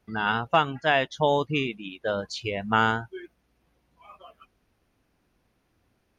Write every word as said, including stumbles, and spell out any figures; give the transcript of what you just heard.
拿放在抽屉里的钱吗？